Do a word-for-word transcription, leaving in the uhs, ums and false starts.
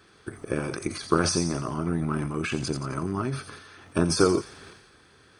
at expressing and honoring my emotions in my own life. And so